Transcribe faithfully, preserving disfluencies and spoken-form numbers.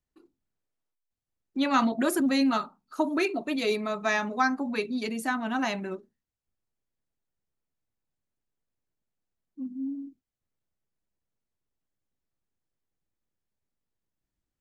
Nhưng mà một đứa sinh viên mà không biết một cái gì mà vào một quan công việc như vậy thì sao mà nó làm được? Ừ.